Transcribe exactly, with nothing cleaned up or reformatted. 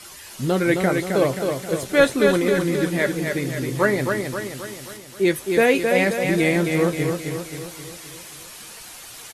None of that kind of stuff, especially when the interview didn't have anything to do with branding. If they asked D'Andra